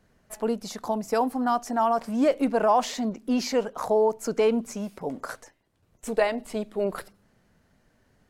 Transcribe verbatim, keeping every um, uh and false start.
Die politische Kommission vom Nationalrat, wie überraschend ist er gekommen zu dem Zeitpunkt? Zu dem Zeitpunkt